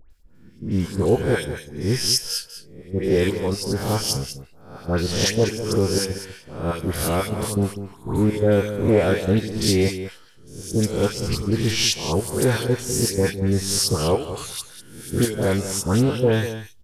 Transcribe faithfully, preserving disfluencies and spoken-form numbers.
Die Knope ist, mit der wir uns befassen. Also Verständniskurse, die Fragen von Queer, Queer Identity sind plötzlich politisch aufgehalten, sie werden missbraucht für ganz andere